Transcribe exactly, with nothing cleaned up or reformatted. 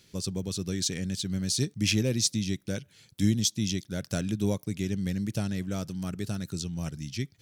Halası, babası, dayısı, enesi, memesi bir şeyler isteyecekler. Düğün isteyecekler. Telli duvaklı gelin, benim bir tane evladım var, bir tane kızım var diyecek.